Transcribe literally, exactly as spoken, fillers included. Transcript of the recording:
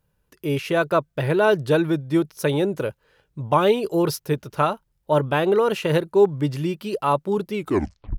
Asia का पहला जलविद्युत संयंत्र बाईं ओर स्थित था और बैंगलोर शहर को बिजली की आपूर्ति कर